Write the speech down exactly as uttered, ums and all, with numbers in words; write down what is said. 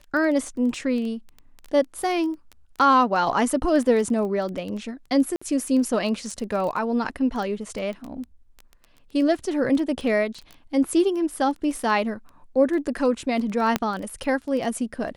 earnest entreaty that, saying, "Ah, well, I suppose there is no real danger, and since you seem so anxious to go, I will not compel you to stay at home." He lifted her into the carriage, and seating himself beside her, ordered the coachman to drive on as carefully as he could,